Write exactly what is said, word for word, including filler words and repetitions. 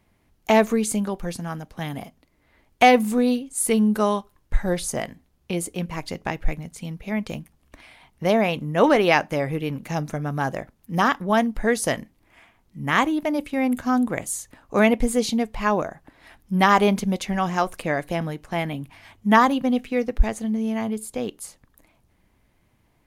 Every single person on the planet, every single person is impacted by pregnancy and parenting. There ain't nobody out there who didn't come from a mother. Not one person. Not even if you're in Congress or in a position of power. Not into maternal health care or family planning. Not even if you're the President of the United States.